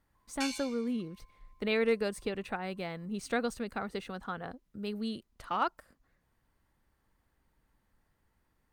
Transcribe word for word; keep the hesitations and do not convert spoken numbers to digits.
sounds so relieved. The narrator goes Kyo to try again. He struggles to make conversation with Hana. May we talk?